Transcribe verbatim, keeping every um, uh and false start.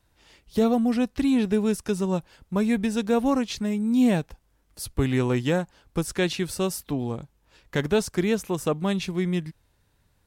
«Я вам уже трижды высказала мое безоговорочное «нет», — вспылила я, подскочив со стула. Когда с кресла с обманчивой медлительностью